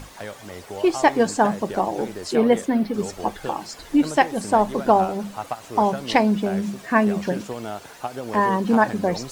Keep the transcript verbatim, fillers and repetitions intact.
If you set yourself a goal, so you're listening to this podcast, you've set yourself a goal of changing how you drink, and you might be very